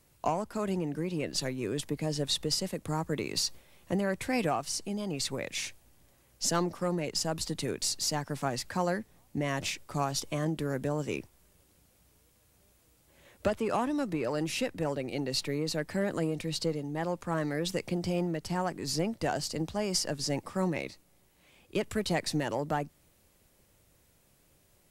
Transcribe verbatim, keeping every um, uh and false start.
All coating ingredients are used because of specific properties, and there are trade-offs in any switch. Some chromate substitutes sacrifice color, match, cost, and durability. But the automobile and shipbuilding industries are currently interested in metal primers that contain metallic zinc dust in place of zinc chromate. It protects metal by